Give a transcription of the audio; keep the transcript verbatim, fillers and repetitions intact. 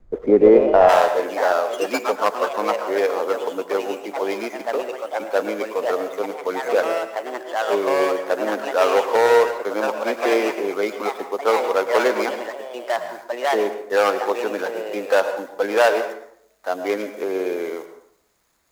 refiere a, a delitos más personas que haber cometido algún tipo de ilícito y también de contravenciones policiales. Eh, también arrojó, tenemos quince eh, vehículos secuestrados por alcoholemia, eh, quedaron a disposición de las distintas municipalidades. También eh,